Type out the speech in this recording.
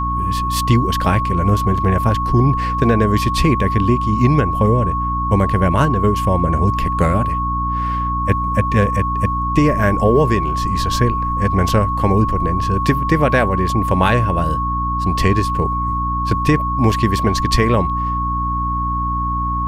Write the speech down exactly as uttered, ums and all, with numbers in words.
stiv og skræk eller noget som helst, men jeg faktisk kunne den der nervøsitet, der kan ligge i, inden man prøver det, hvor man kan være meget nervøs for, om man overhovedet kan gøre det. At, at, at, at det er en overvindelse i sig selv, at man så kommer ud på den anden side. Det, det var der, hvor det sådan for mig har været sådan tættest på. Så det måske, hvis man skal tale om